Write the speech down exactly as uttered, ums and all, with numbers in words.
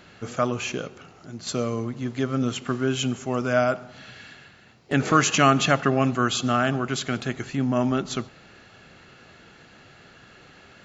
a fellowship. And so you've given us provision for that. In First John chapter one, verse nine, we're just going to take a few moments of